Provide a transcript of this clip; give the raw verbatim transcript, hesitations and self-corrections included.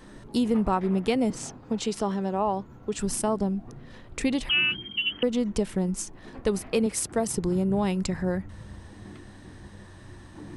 Even Bobby McGinnis, when she saw him at all, which was seldom, treated her with a frigid difference that was inexpressibly annoying to her.